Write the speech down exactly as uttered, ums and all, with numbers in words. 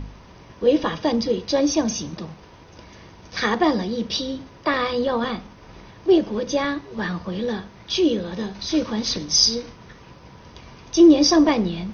违法犯罪专项行动，查办了一批大案要案，为国家挽回了巨额的税款损失。今年上半年，